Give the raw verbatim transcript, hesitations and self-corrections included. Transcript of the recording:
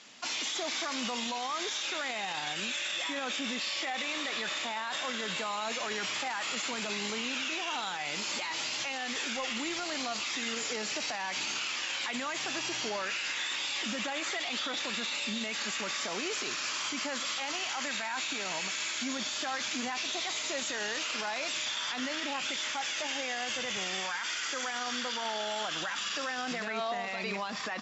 So from the long strands, yes. you know, to the shedding that your cat or your dog or your pet is going to leave behind. Yes. And what we really love too is the fact, I know I said this before, the Dyson and Crystal just make this look so easy, because any other vacuum, you would start, you'd have to take a scissors, right? And then you'd have to cut the hair that had wrapped around the roll and wrapped around everything. Nobody wants that